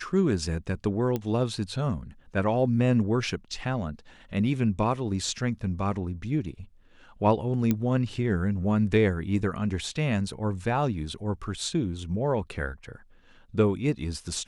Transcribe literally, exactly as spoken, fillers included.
True is it that the world loves its own, that all men worship talent, and even bodily strength and bodily beauty, while only one here and one there either understands or values or pursues moral character, though it is the